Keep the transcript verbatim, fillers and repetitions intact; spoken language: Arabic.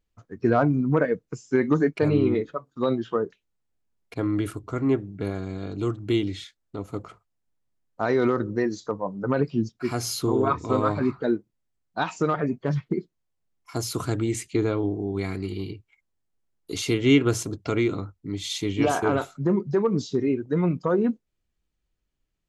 جدعان مرعب، بس الجزء كان التاني خف ظني شويه. كان بيفكرني بلورد بيليش لو فاكره. ايوه لورد بيلز طبعا، ده ملك السبيتش، حاسه هو احسن واحد اه يتكلم. احسن واحد يتكلم. حاسه خبيث كده ويعني شرير، بس بالطريقة مش شرير لا انا صرف. ديمون, ديمون مش شرير، ديمون طيب.